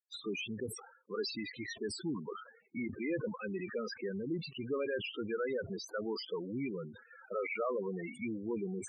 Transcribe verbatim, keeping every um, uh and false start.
источников в российских спецслужбах. И при этом американские аналитики говорят, что вероятность того, что Уиланд, разжалованный и уволенный